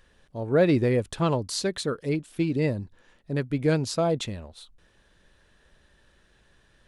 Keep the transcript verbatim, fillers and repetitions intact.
Already they have tunneled six or eight feet in and have begun side channels.